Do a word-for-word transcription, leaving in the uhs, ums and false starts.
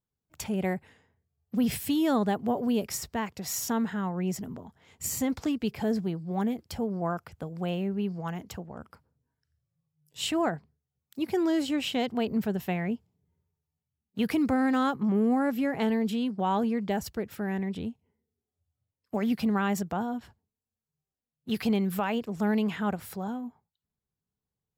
spectator, we feel that what we expect is somehow reasonable simply because we want it to work the way we want it to work. Sure, you can lose your shit waiting for the ferry. You can burn up more of your energy while you're desperate for energy. Or you can rise above. You can invite learning how to flow.